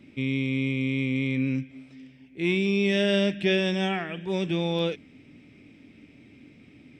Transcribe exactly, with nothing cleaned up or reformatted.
إياك نعبد